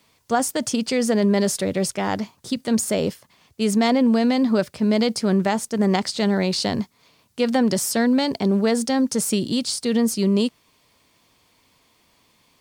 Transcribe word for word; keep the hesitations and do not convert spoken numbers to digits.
Bless the teachers and administrators, God. Keep them safe. These men and women who have committed to invest in the next generation. Give them discernment and wisdom to see each student's unique